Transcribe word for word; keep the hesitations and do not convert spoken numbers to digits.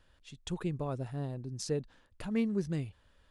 She took him by the hand and said, "Come in with me."